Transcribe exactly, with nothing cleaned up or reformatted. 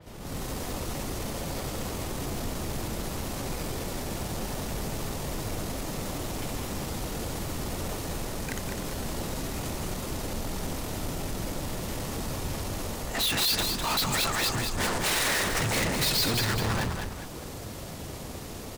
It's just, it's awesome for some reason. It's just so terrible.